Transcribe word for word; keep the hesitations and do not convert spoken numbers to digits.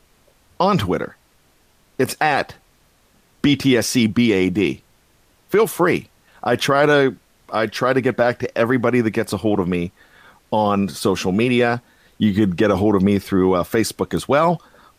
on Twitter. It's at B T S C B A D. Feel free. I try to I try to get back to everybody that gets a hold of me on social media. You could get a hold of me through uh, Facebook as well,